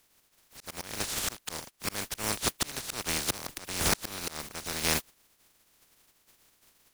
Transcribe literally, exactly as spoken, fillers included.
Samuele sussultò, mentre un sottile sorriso appariva sulle labbra taglienti.